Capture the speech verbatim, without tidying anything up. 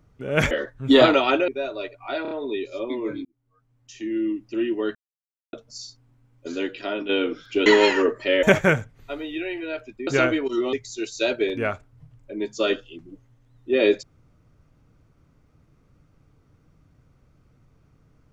Yeah, no, I know that. Like, I only own two, three work sets, and they're kind of just over a pair. I mean, you don't even have to do. Yeah. Some people who own six or seven. Yeah, and it's like, yeah, it's.